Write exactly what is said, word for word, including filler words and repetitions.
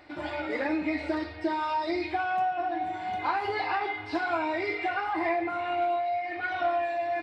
रंग सच्चाई का, अरे अच्छाई का है माए माए।